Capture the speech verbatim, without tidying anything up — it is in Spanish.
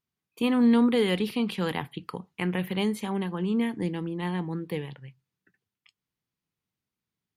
Tiene un nombre de origen geográfico, en referencia a una colina denominada Monte Verde.